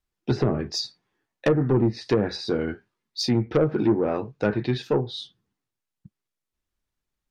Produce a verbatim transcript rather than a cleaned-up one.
Besides, everybody stares so, seeing perfectly well that it is false.